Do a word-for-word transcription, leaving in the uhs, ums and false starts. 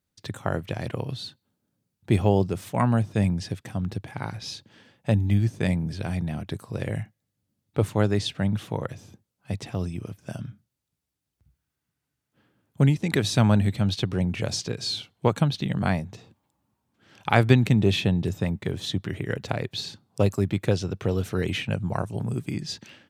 to carved idols. Behold, the former things have come to pass, and new things I now declare. Before they spring forth, I tell you of them. When you think of someone who comes to bring justice, what comes to your mind? I've been conditioned to think of superhero types, likely because of the proliferation of Marvel movies,